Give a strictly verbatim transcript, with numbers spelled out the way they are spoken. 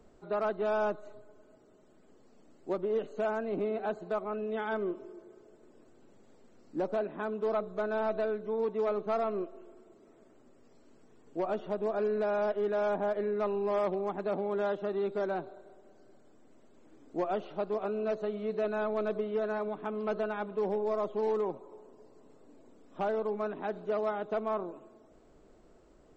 درجات، وبإحسانه أسبغ النعم. لك الحمد ربنا ذا الجود والكرم، وأشهد أن لا إله إلا الله وحده لا شريك له، وأشهد أن سيدنا ونبينا محمدًا عبده ورسوله، خير من حج واعتمر،